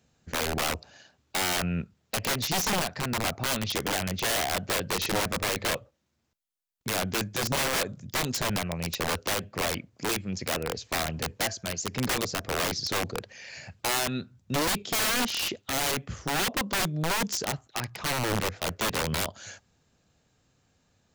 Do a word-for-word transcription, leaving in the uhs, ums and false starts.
very well. Um, again, she's in that kind of like partnership with Anna Jay that, that she'll ever break up. Yeah, there, there's no, don't turn them on each other. They're great. Leave them together. It's fine. They're best mates. They can go their separate ways. It's all good. Um, Nikki Ash, I probably would. I, I can't remember if I did or not.